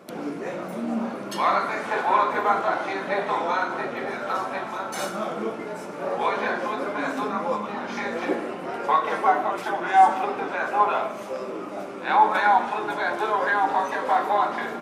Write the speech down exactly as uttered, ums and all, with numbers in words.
Bora tem que ser boa, que batatinha tem tomate, tem pimentão, tem manga. Hoje é fruta e verdura, gordinho, gente. Qualquer pacote é um real, fruta e verdura. É um real, fruta e verdura, um real, qualquer pacote.